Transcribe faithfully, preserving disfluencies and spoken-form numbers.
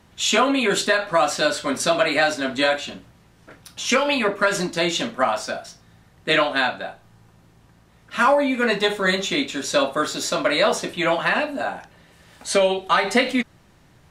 Show me your step process when somebody has an objection. Show me your presentation process. They don't have that. How are you going to differentiate yourself versus somebody else if you don't have that? So I take you